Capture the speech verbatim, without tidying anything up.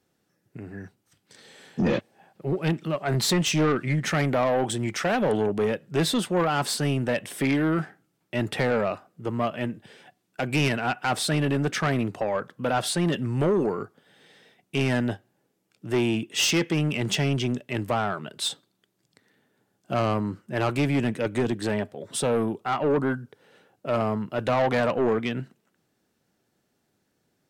Mm-hmm. Yeah. And and since you're you train dogs and you travel a little bit, this is where I've seen that fear and terror the mo- and again I, I've seen it in the training part, but I've seen it more in the shipping and changing environments. Um, and I'll give you a good example. So I ordered um, a dog out of Oregon,